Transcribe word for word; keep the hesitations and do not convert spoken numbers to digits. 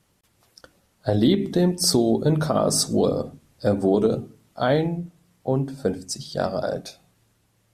Er lebte im Zoo in Karlsruhe, er wurde einundfünfzig Jahre alt.